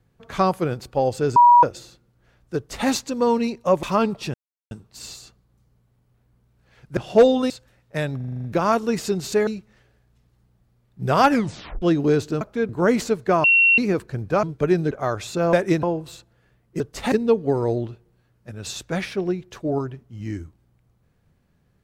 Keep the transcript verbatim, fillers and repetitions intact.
confidence, Paul says, is this: the testimony of conscience. The holiness and godly sincerity, not in fleshly wisdom, the grace of God we have conducted, but in the, ourselves, that involves it in the world, and especially toward you.